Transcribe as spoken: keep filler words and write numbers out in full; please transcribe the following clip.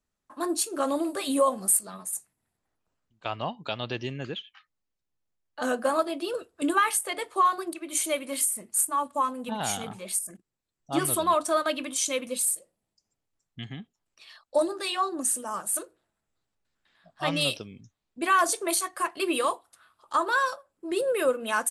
yapman için Gano'nun da iyi olması lazım. Gano? Gano dediğin nedir? Ee, Gano dediğim üniversitede puanın gibi düşünebilirsin. Sınav puanın gibi Ha, düşünebilirsin. Yıl sonu anladım. ortalama gibi düşünebilirsin. Hı hı, Onun da iyi olması lazım. Hani anladım. birazcık meşakkatli bir yol ama bilmiyorum ya.